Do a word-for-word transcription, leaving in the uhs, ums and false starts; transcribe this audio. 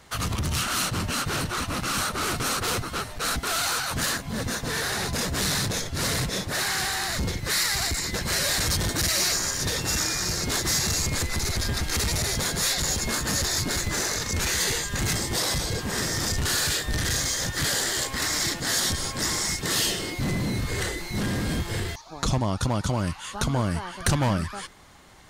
Come on, come on, come on, come on, come on.